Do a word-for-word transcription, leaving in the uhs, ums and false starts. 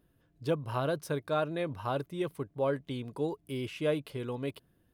जब भारत सरकार ने भारतीय फ़ुटबॉल टीम को एशियाई खेलों में